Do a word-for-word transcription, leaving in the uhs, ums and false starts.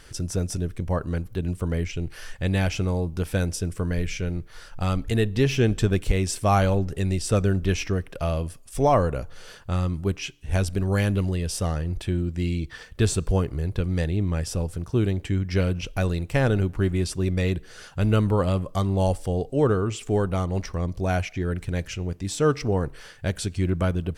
and sensitive compartmented information and national defense information, um, in addition to the case filed in the Southern District of Florida, um, which has been randomly assigned to the disappointment of many, myself including, to Judge Eileen Cannon, who previously made a number of unlawful orders for Donald Trump last year in connection with the search warrant executed by the